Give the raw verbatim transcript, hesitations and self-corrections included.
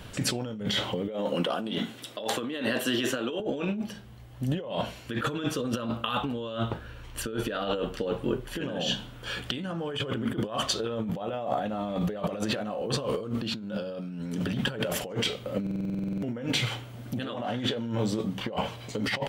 Die Zone mit Holger und Andi. Auch von mir ein herzliches Hallo und ja, willkommen zu unserem Ardmore zwölf Jahre Portwood Finish. Genau. Den haben wir euch heute mitgebracht, ähm, weil, er einer, ja, weil er sich einer außerordentlichen ähm, Beliebtheit erfreut. Ähm, Im Moment, genau, man eigentlich im, ja, im Shop